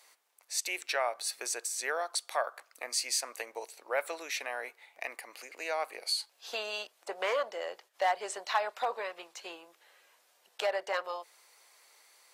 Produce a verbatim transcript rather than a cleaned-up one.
Steve Jobs visits Xerox PARC and sees something both revolutionary and completely obvious. He demanded that his entire programming team get a demo.